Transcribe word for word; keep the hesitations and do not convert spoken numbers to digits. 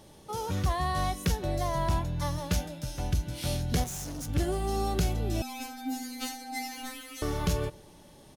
Lessons blooming.